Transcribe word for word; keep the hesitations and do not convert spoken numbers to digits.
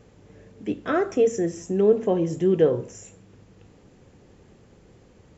the artist is known for his doodles